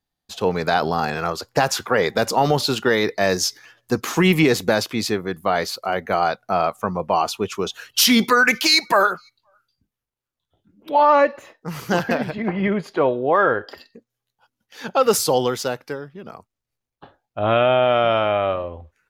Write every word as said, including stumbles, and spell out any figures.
told me that line, and I was like, that's great. That's almost as great as the previous best piece of advice I got uh, from a boss, which was cheaper to keep her. What? What did you use to work? Oh, the solar sector, you know. Oh.